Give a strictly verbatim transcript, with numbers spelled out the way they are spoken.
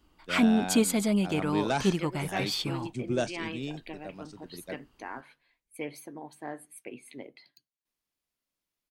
한 Dan 제사장에게로 데리고 alhamdulillah 갈 hari 것이요. ketujuh belas ini kita masih diberikan Serve samosas space lid.